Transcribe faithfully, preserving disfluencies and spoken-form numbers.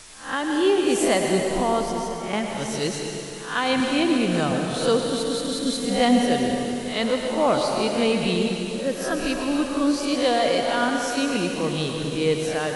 I'm here, he said with pauses and emphasis. I am here, you know, so studentally. And of course, it may be that some people would consider it unseemly for me to be outside